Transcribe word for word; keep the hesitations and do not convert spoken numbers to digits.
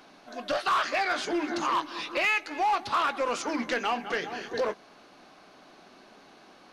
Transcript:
गुस्ताखे रसूल था, एक वो था जो रसूल के नाम पे